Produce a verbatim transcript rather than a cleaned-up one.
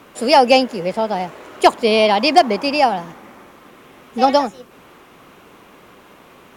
主要研究的所在啊，足济啦，你要袂得了啦，拢种。